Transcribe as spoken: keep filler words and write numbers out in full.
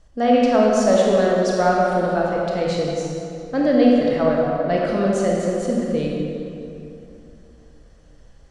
Lady Talent's social manner was rather full of affectations. Underneath it, however, lay common sense and sympathy.